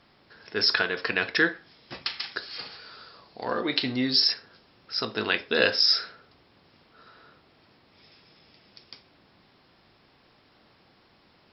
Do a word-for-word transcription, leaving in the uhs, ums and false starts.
this kind of connector, or we can use something like this.